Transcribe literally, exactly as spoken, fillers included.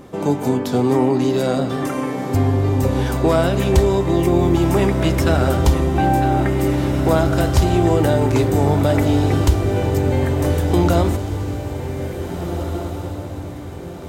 kukutunulira waliwo bulumi mwempita wakati wonange bwomanyi nga